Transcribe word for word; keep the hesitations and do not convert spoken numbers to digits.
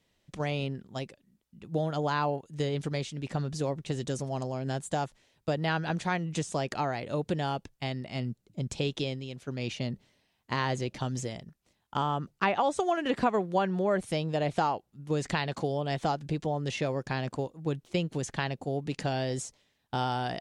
brain like won't allow the information to become absorbed because it doesn't want to learn that stuff. But now I'm, I'm trying to just like, all right, open up and and and take in the information as it comes in. Um, I also wanted to cover one more thing that I thought was kind of cool, and I thought the people on the show were kind of cool, would think was kind of cool because uh,